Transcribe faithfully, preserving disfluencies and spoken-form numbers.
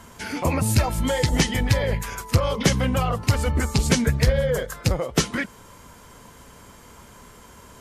I'm a self-made millionaire, thug living out of prison, pistols in the air.